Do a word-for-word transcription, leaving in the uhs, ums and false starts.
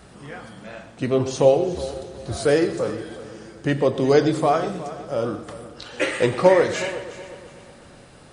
Yeah. Give them souls to save and people to edify and encourage.